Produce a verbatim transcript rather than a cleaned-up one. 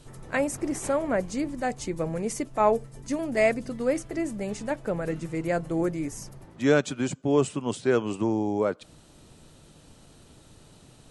a inscrição na dívida ativa municipal de um débito do ex-presidente da Câmara de Vereadores. Diante do exposto, nos termos do artigo